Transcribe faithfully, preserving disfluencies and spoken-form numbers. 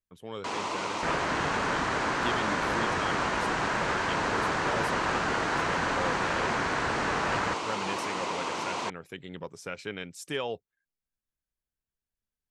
That's one of the things that is giving you free time to reminiscing over like a session or thinking about the session, and still